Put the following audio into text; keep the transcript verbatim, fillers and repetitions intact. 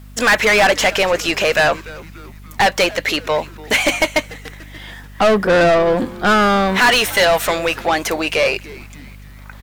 This is my periodic check-in with you, Kavo. Update the people. Oh, girl. Um, How do you feel from week one to week eight?